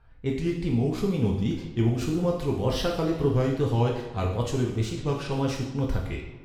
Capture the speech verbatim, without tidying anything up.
এটি একটি মৌসুমী নদী এবং শুধুমাত্র বর্ষাকালে প্রবাহিত হয় আর বছরের বেশিরভাগ সময় শুকনো থাকে।